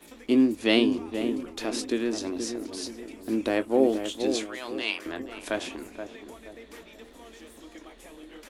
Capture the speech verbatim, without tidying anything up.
In vain he protested his innocence, and divulged his real name and profession.